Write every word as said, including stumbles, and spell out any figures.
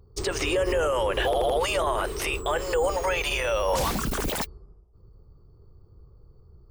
Of the unknown, only on the Unknown Radio.